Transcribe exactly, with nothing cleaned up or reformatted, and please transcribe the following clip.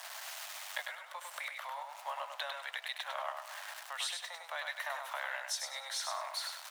A group of people, one of them with a guitar, were sitting by the campfire and singing songs.